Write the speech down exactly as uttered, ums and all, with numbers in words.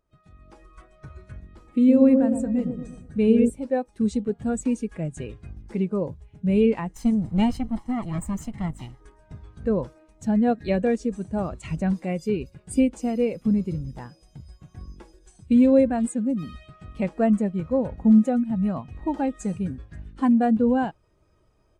비오에이 방송은 매일 새벽 두 시부터 세 시까지, 그리고 매일 아침 네 시부터 여섯 시까지, 또 저녁 여덟 시부터 자정까지 세 차례 보내드립니다. 비오에이 방송은 객관적이고 공정하며 포괄적인 한반도와